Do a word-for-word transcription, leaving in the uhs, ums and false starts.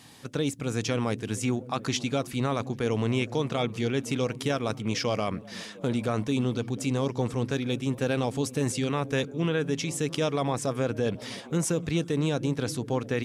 treisprezece ani mai târziu, a câștigat finala Cupei României contra albvioleților chiar la Timișoara. În Liga unu, nu de puține ori, confruntările din teren au fost tensionate, unele decise chiar la masa verde, însă prietenia dintre suporteri